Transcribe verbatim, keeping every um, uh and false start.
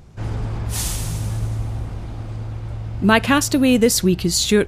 My castaway this week is Stuart